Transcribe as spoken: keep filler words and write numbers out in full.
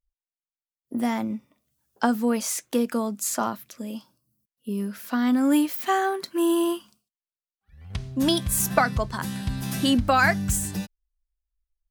Then a voice giggled softly. You finally found me. Meet Sparklepuff. He barks,